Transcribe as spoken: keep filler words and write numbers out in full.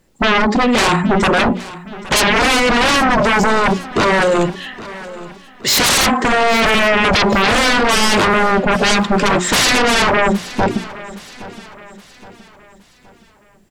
com outro olhar, entendeu? Ela era uma deusa chata, eu não dou com ela, eu não concordo com o que ela fala.